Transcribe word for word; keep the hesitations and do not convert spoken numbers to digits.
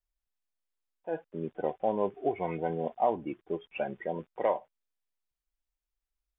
Test mikrofonu w urządzeniu Audictus Champion Pro.